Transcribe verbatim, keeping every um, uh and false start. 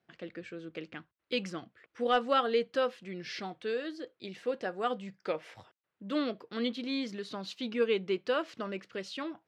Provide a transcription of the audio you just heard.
quelque chose ou quelqu'un. Exemple. Pour avoir l'étoffe d'une chanteuse, il faut avoir du coffre. Donc, on utilise le sens figuré d'étoffe dans l'expression